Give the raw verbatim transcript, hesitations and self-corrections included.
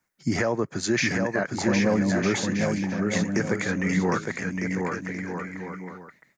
He held a position held a at position Cornell University, University in Ithaca, New York, Ithaca, New York, New York, New York.